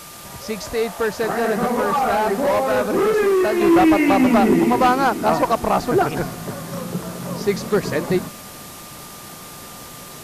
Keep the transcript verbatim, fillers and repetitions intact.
sixty-eight percent yan in the first half. Off average total yun. Dapat bababa. Bumaba nga. Kaso kapraso lang. six percent.